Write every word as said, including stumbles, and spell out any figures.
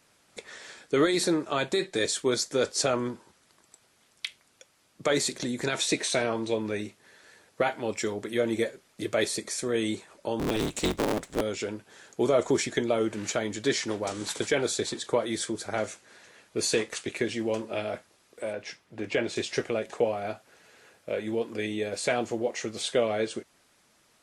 The reason I did this was that um, basically you can have six sounds on the rack module, but you only get your basic three on the keyboard version, although of course you can load and change additional ones. For Genesis it's quite useful to have the six, because you want uh, uh, tr the Genesis triple eight choir, uh, you want the uh, sound for Watcher of the Skies, which